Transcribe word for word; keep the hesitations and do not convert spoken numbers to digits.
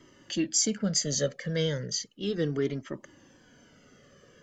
Execute sequences of commands, even waiting for